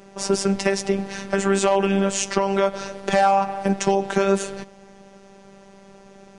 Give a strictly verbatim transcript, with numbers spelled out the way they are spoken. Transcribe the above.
Analysis and testing has resulted in a stronger power and torque curve.